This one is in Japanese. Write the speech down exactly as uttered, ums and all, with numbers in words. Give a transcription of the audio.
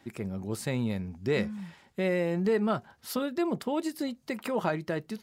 券がごせんえんで、うんえー、でまあそれでも当日行って今日入りたいって言っ